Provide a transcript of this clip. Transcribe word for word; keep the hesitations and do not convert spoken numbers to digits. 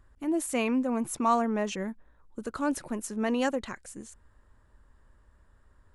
and the same, though in smaller measure, was the consequence of many other taxes.